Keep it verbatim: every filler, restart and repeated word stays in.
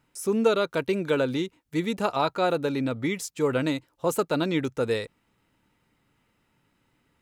ಸುಂದರ ಕಟಿಂಗ್ಗಳಲ್ಲಿ ವಿವಿಧ ಆಕಾರದಲ್ಲಿನ ಬೀಡ್ಸ್ ಜೋಡಣೆ ಹೊಸತನ ನೀಡುತ್ತದೆ.